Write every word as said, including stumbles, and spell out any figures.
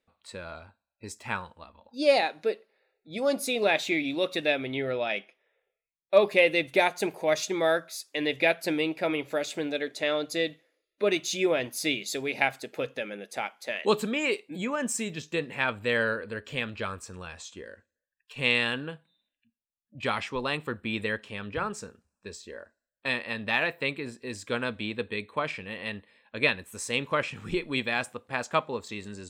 to his talent level. Yeah, but U N C last year, you looked at them and you were like, okay, they've got some question marks, and they've got some incoming freshmen that are talented, but it's U N C, so we have to put them in the top ten. Well, to me, U N C just didn't have their, their Cam Johnson last year. Can Joshua Langford be their Cam Johnson this year? And, and that, I think, is is going to be the big question. And, and again, it's the same question we, we've asked the past couple of seasons, is